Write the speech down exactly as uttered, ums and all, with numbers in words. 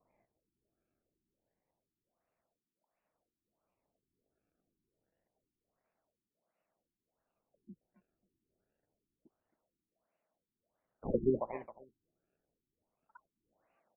صحيح.